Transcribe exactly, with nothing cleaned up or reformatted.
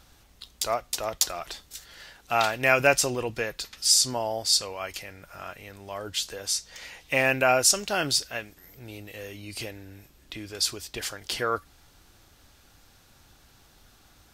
dot dot dot. Uh, now that's a little bit small, so I can uh, enlarge this. And uh, sometimes, I mean, uh, you can do this with different characters.